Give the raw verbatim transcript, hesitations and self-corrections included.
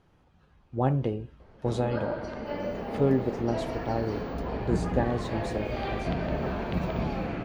One day, Poseidon, filled with lust for Tyre, disguised himself as a man.